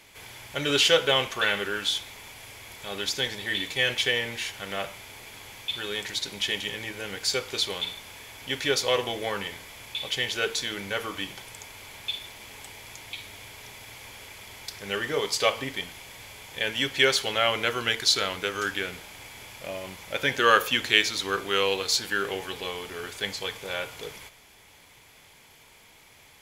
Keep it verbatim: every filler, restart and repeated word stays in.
Under the shutdown parameters, uh, there's things in here you can change. I'm not really interested in changing any of them except this one. U P S audible warning. I'll change that to never beep. And there we go, it stopped beeping. And the U P S will now never make a sound ever again. Um, I think there are a few cases where it will, a severe overload or things like that, but